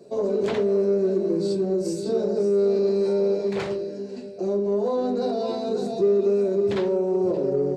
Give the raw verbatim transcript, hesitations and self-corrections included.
نشستم امان از دل